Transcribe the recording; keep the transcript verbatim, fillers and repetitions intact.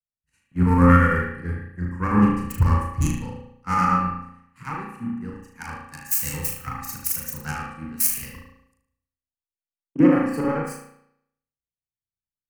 You're, you're, you're growing to twelve people. Um, how have you built out that sales process that's allowed you to scale? Yeah, so that's